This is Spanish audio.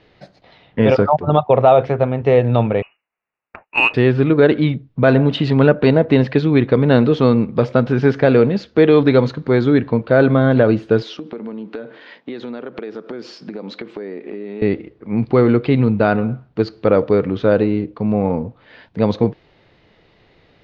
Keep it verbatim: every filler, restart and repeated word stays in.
Pero no, no Exacto. me acordaba exactamente el nombre. Sí, es del lugar y vale muchísimo la pena. Tienes que subir caminando, son bastantes escalones, pero digamos que puedes subir con calma. La vista es súper bonita y es una represa, pues digamos que fue eh, un pueblo que inundaron, pues para poderlo usar y como, digamos, como